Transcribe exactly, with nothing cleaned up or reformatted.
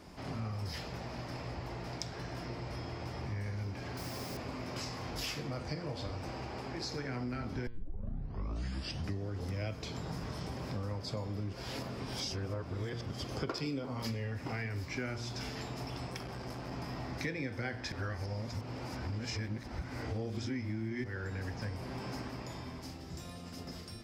Um, and get my panels on. Obviously, I'm not doing this door yet, or else I'll lose patina on there. I am just getting it back to her hall, and everything.